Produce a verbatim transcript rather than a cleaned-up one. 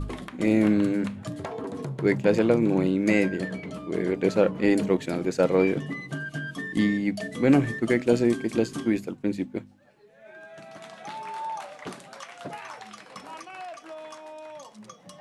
Em, tuve clase a las nueve y media. Tuve ver desa- eh, introducción al desarrollo. Y bueno, ¿y ¿tú qué clase, qué clase tuviste al principio?